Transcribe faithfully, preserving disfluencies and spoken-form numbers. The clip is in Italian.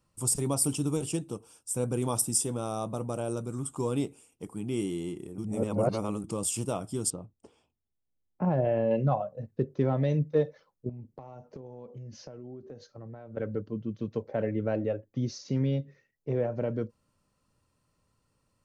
fosse rimasto al cento per cento sarebbe rimasto insieme a Barbarella Berlusconi e quindi lui ne Può avrebbe essere. avuto la società, chi lo sa. Eh, no, effettivamente un pato in salute, secondo me, avrebbe potuto toccare livelli altissimi e avrebbe